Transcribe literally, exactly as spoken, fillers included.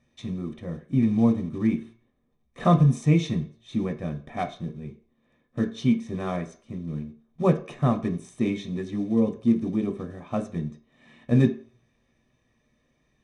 moved her, even more than grief. Compensation, she went on passionately, her cheeks and eyes kindling. What compensation does your world give the widow for her husband, and the